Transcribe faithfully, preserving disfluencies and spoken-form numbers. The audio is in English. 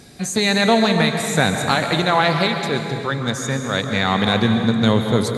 See, and it only makes sense. I, you know, I hate to, to bring this in right now. I mean, I didn't know if it was